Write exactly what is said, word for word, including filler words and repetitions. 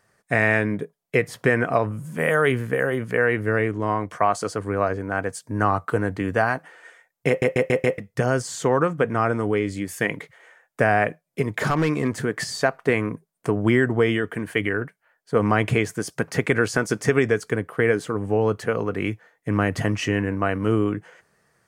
And it's been a very, very, very, very long process of realizing that it's not going to do that. It, it, it, it does sort of, but not in the ways you think. That in coming into accepting the weird way you're configured, so in my case, this particular sensitivity that's going to create a sort of volatility in my attention and my mood,